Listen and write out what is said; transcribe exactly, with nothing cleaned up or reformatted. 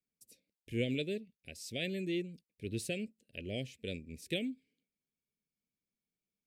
Programleder er Svein Lindin, produsent er Lars Brenden Skram.